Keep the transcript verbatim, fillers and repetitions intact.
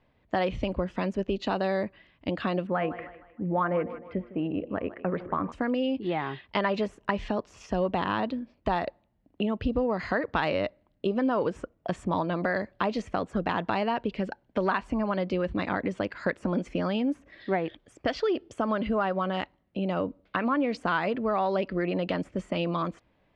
that I think were friends with each other and kind of like wanted to see like a response from me. Yeah. And I just, I felt so bad that, you know, people were hurt by it, even though it was a small number. I just felt so bad by that because the last thing I want to do with my art is like hurt someone's feelings. Right. Especially someone who I want to, you know, I'm on your side. We're all like rooting against the same monster.